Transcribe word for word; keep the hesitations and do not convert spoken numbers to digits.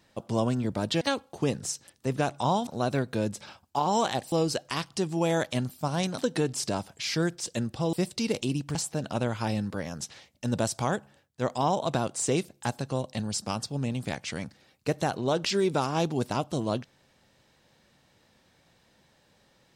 Blowing your budget? Check out Quince. They've got all leather goods, all at Flo's activewear, and find the good stuff, shirts and polo, fifty to eighty percent than other high-end brands. And the best part? They're all about safe, ethical, and responsible manufacturing. Get that luxury vibe without the luxury.